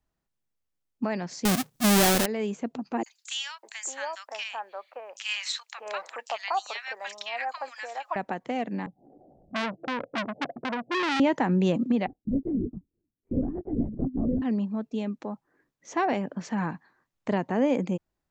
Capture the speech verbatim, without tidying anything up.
Bueno, sí. Y ahora le dice papá al tío Tío pensando que, pensando que, que es su que papá, es su porque la papá, niña ve a porque la niña cualquiera ve a como una cualquiera como... figura paterna. Pero esa manía también, mira, yo te digo, si vas a tener dos novios al mismo tiempo, ¿sabes? O sea, trata de, de